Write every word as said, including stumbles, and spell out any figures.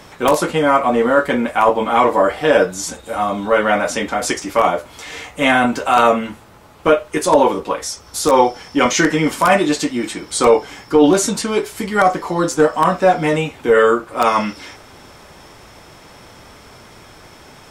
It also came out on the American album Out of Our Heads, um, right around that same time, sixty-five. And, um, but it's all over the place. So, you know, I'm sure you can even find it just at YouTube. So go listen to it, figure out the chords. There aren't that many. They're, um,